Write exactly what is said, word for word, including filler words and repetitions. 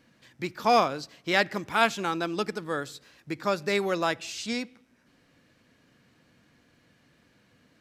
Because he had compassion on them, look at the verse, because they were like sheep